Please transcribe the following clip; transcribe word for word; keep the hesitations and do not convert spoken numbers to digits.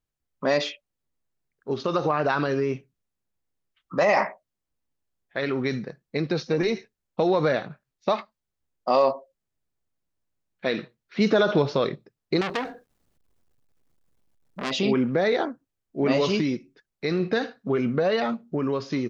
ماشي. قصادك واحد عمل ايه؟ باع. حلو جدا، انت اشتريت، هو باع، صح؟ اه. حلو، في ثلاث وسايط: انت ماشي. والبايع ماشي. والوسيط. انت والبايع والوسيط.